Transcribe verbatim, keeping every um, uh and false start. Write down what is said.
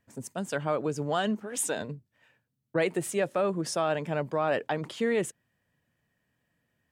And Spencer, how it was one person, right, the C F O who saw it and kind of brought it. I'm curious.